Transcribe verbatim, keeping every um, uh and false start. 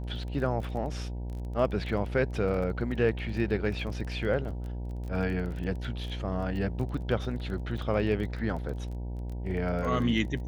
tout ce qu'il a en France. Non, parce qu'en fait, euh, comme il est accusé d'agression sexuelle, euh, il y a tout, enfin, il y a beaucoup de personnes qui veulent plus travailler avec lui en fait. Et euh, Ouais, mais il était